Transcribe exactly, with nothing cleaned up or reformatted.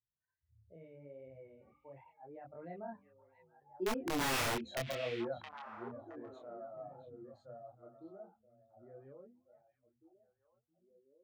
eh, pues había problemas y esa parabilidad de esa, de esa apertura a día de hoy.